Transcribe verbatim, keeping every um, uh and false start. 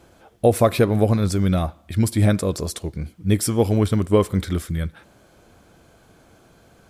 Oh fuck, ich habe am Wochenende ein Seminar. Ich muss die Handouts ausdrucken. Nächste Woche muss ich noch mit Wolfgang telefonieren.